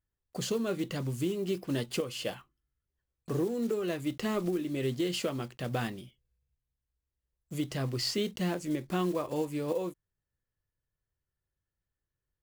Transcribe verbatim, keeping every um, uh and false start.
Kusoma vitabu vingi kunachosha. Rundo la vitabu limerejeshwa maktabani. Vitabu sita vimepangwa ovyo ovyo.